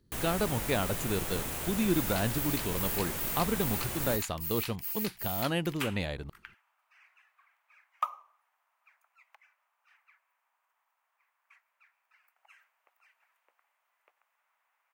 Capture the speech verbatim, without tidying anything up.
കടമൊക്കെ അടച്ചു തീർത്ത് പുതിയൊരു ബ്രാഞ്ച് കൂടി തുറന്നപ്പോൾ അവരുടെ മുഖത്തുണ്ടായ സന്തോഷം ഒന്ന് കാണേണ്ടത് തന്നെയായിരുന്നു.